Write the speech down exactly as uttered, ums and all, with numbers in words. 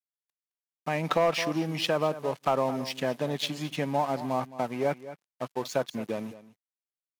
و این کار شروع می شود با فراموش کردن چیزی که ما از موفقیت و فرصت می دانیم.